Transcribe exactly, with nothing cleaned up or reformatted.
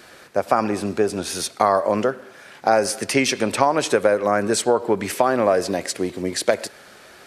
that families and businesses are under. As the Taoiseach and Taoiseach have outlined, this work will be finalised next week, and we expect